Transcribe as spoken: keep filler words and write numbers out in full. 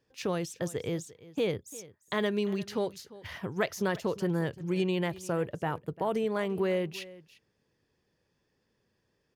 choice as it is his. And I mean, we talked, Rex and I talked in the reunion episode about the body language.